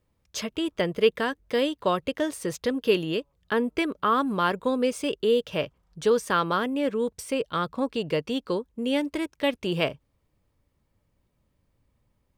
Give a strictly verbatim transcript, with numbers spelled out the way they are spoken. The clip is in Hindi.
छठी तंत्रिका कई कॉर्टिकल सिस्टम के लिए अंतिम आम मार्गों में से एक है जो सामान्य रूप से आँखों की गति को नियंत्रित करती है।